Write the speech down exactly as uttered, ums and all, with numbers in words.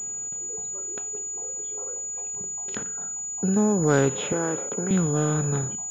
новая часть милана